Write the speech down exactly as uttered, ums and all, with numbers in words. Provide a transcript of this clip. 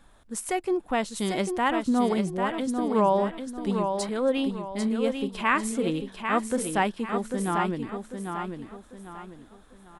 The second question the second is that question of knowing is what is the role, is the, the role utility, the utility, and the efficacy, and the efficacy of the psychical phenomena.